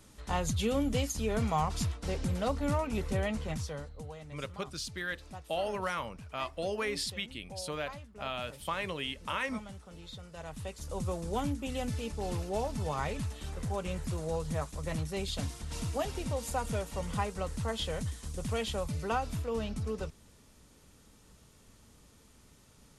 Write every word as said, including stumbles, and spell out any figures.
As June this year marks the inaugural Uterine Cancer Awareness I'm going to put the Spirit all around, uh, always speaking, so that uh, finally I'm... A common condition that affects over one billion people worldwide, according to the World Health Organization. When people suffer from high blood pressure, the pressure of blood flowing through the